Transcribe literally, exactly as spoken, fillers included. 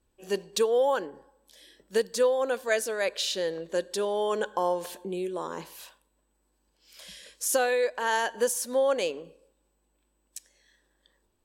The dawn, the dawn of resurrection, the dawn of new life. So uh, this morning,